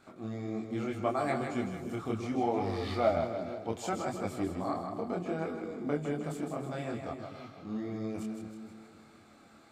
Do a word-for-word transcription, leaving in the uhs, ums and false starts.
Jeżeli w badaniach będzie wychodziło, że potrzebna jest ta firma, to będzie, będzie ta firma wynajęta.